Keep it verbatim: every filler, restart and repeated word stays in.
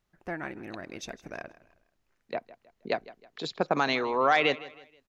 They're not even going to write me a check for that. Yep. Yep. Yep. Just put the money right in